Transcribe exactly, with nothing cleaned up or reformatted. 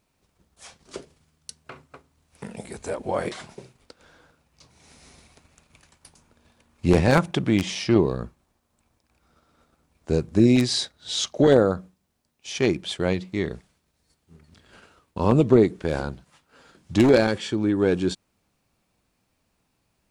Get that white. You have to be sure that these square shapes right here on the brake pad do actually register